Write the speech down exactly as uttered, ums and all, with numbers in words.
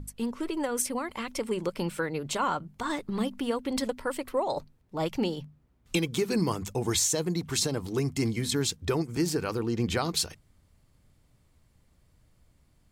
including those who aren't actively looking for a new job but might be open to the perfect role, like me. In a given month, over seventy percent of LinkedIn users don't visit other leading job sites.